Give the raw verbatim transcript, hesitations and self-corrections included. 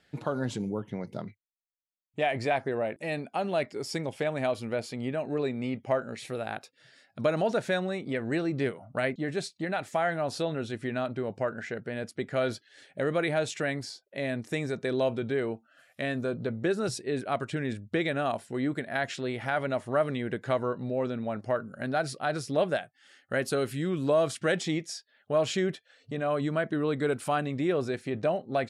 partners and working with them. Yeah, exactly right. And unlike single family house investing, you don't really need partners for that. But in multifamily, you really do, right? You're just, you're not firing on all cylinders if you're not doing a partnership. And it's because everybody has strengths and things that they love to do. And the, the business is opportunity is big enough where you can actually have enough revenue to cover more than one partner. And that's, I just love that, right? So if you love spreadsheets, well, shoot, you know, you might be really good at finding deals. If you don't like